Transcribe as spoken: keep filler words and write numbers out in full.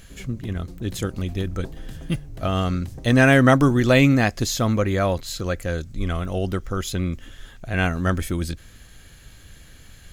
You know, it certainly did. But um, and then I remember relaying that to somebody else, like a you know an older person, and I don't remember if it was a